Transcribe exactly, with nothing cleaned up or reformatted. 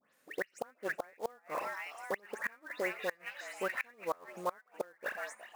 is sponsored by Oracle and is a conversation with Honeywell's Mark Burgess.